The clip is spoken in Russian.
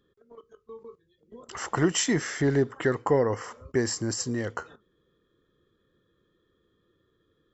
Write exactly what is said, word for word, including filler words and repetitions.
включи филипп киркоров песня снег